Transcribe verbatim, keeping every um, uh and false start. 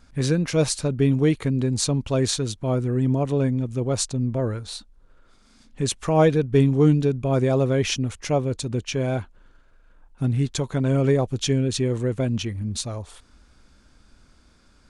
His interest had been weakened in some places by the remodelling of the western boroughs. His pride had been wounded by the elevation of Trevor to the chair, and he took an early opportunity of revenging himself.